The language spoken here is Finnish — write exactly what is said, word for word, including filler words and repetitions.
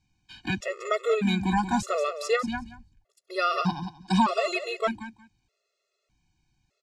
Et, et mä kyllä niin kuin rakastan lapsia ja haaveilin niin kuin